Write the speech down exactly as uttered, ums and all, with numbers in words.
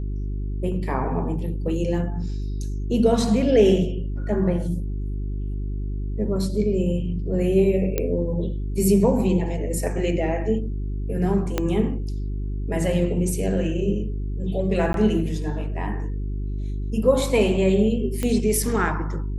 bem calma, bem tranquila. E gosto de ler também. Eu gosto de ler. Ler, eu desenvolvi, na verdade, essa habilidade. Eu não tinha, mas aí eu comecei a ler um compilado de livros, na verdade. E gostei, e aí fiz disso um hábito.